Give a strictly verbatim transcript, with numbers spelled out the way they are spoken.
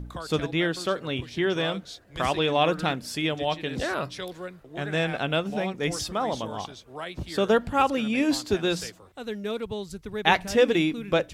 So the deer certainly hear them, probably a lot of times see them walking. Yeah. And then another thing, they smell them a lot. So they're probably used to this other notables at the activity, but